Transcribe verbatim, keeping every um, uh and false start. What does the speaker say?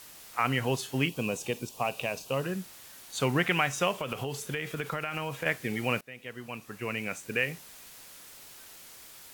I'm your host, Philippe, and let's get this podcast started. So Rick and myself are the hosts today for the Cardano Effect, and we want to thank everyone for joining us today.